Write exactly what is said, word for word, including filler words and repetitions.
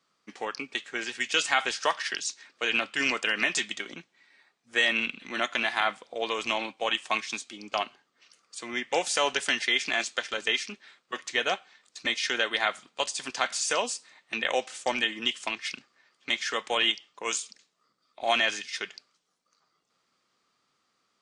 important, because if we just have the structures but they're not doing what they're meant to be doing, then we're not going to have all those normal body functions being done. So we both cell differentiation and specialization work together to make sure that we have lots of different types of cells and they all perform their unique function to make sure a body goes on as it should.